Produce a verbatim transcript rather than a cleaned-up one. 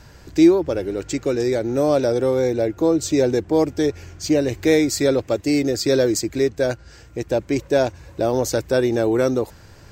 Para que los chicos le digan no a la droga y el alcohol, sí al deporte, sí al skate, sí a los patines, sí a la bicicleta. Esta pista la vamos a estar inaugurando